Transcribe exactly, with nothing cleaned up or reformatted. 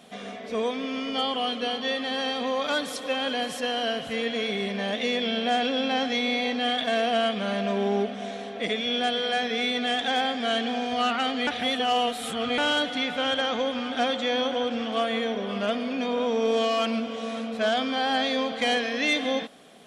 ثم رددناه أسفل سافلين إلا الذين آمنوا إلا الذين آمنوا وعملوا الصالحات فلهم أجر غير ممنون. فما يكذبك